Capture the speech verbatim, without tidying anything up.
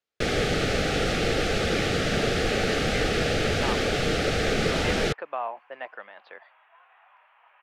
Cabal, the Necromancer.